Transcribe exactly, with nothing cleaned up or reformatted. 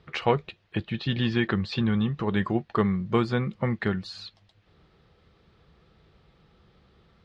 Dodge-Rock est utilisé comme synonyme pour des groupes comme Böse Onkelz.